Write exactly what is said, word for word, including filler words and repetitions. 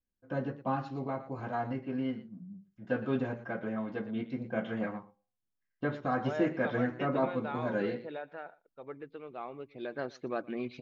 लगता है जब पांच लोग आपको हराने के लिए जद्दोजहद कर रहे हो, जब मीटिंग कर रहे हो, जब वो साजिशें यार कर रहे हो, कबड्डी तब तो आप मैं उनको गांव में हराइए। खेला था। कबड्डी तो मैं गांव में खेला था, उसके बाद नहीं